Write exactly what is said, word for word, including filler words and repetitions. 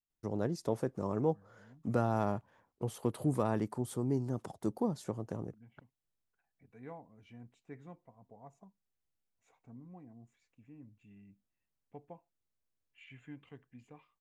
journaliste, en fait, normalement, Mhm. bah, on se retrouve à aller consommer n'importe quoi sur Internet. Bien sûr. Et d'ailleurs, euh, j'ai un petit exemple par rapport à ça. À un certain moment, il y a mon fils qui vient, il me dit, Papa, j'ai vu un truc bizarre.